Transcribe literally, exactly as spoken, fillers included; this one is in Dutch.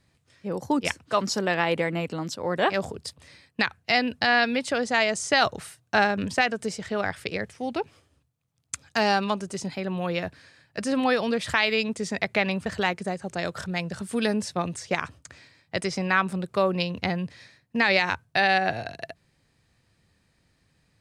Heel goed. Ja. Kanselarij der Nederlandse Orde. Heel goed. Nou, en uh, Mitchell Isaiah zelf um, zei dat hij zich heel erg vereerd voelde. Um, want het is een hele mooie, het is een mooie onderscheiding. Het is een erkenning. Tegelijkertijd had hij ook gemengde gevoelens. Want ja, het is in naam van de koning. En nou ja, uh,